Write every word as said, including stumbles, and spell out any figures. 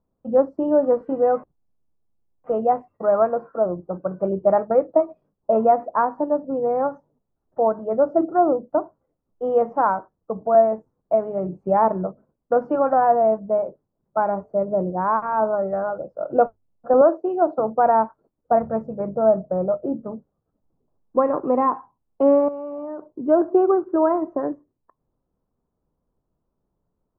Yo sigo, yo sí veo que ellas prueban los productos, porque literalmente ellas hacen los videos poniéndose el producto y esa, tú puedes evidenciarlo. No sigo nada de, de- para ser delgado ni nada de eso. Lo que yo sigo son para, para el crecimiento del pelo. ¿Y tú? Bueno, mira, eh, yo sigo influencers